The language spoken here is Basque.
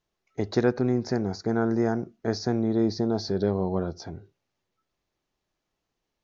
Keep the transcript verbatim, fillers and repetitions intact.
Etxeratu nintzen azken aldian ez zen nire izenaz ere gogoratzen.